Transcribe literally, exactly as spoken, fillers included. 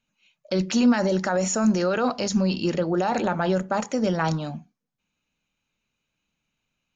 El clima del Cabezón de Oro es muy irregular la mayor parte del año.